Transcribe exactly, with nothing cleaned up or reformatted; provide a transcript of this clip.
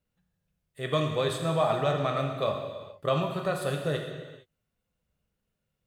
ଏବଂ ବୈଷ୍ଣବ ଆଲ୍ୱାରମାନଙ୍କ ପ୍ରମୁଖତା ସହିତ